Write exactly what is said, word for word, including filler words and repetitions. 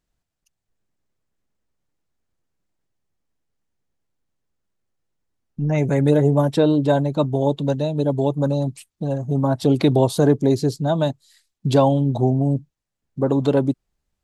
नहीं भाई, मेरा हिमाचल जाने का बहुत मन है, मेरा बहुत मन है। अ, हिमाचल के बहुत सारे प्लेसेस ना मैं जाऊं, घूमूं, बट उधर अभी